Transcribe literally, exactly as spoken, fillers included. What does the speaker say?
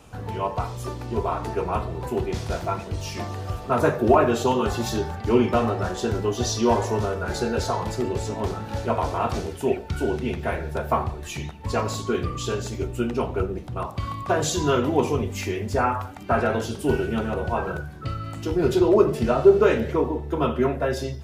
可能又要打字，又把这个马桶的坐垫再翻回去。那在国外的时候呢，其实有礼貌的男生呢，都是希望说呢，男生在上完厕所之后呢，要把马桶的坐坐垫盖呢再放回去，这样是对女生是一个尊重跟礼貌。但是呢，如果说你全家大家都是坐着尿尿的话呢，就没有这个问题啦，对不对？你根根本不用担心